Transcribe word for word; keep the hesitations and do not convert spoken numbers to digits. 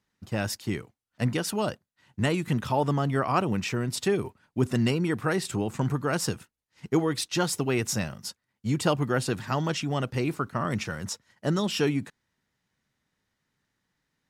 Q. And guess what? Now you can call them on your auto insurance too with the Name Your Price tool from Progressive. It works just the way it sounds. You tell Progressive how much you want to pay for car insurance, and they'll show you.